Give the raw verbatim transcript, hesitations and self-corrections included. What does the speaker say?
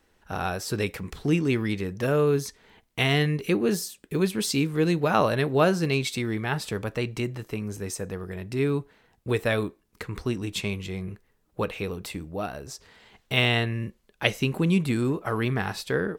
Uh, so they completely redid those, and it was it was received really well. And it was an H D remaster, but they did the things they said they were going to do without completely changing what Halo two was. And I think when you do a remaster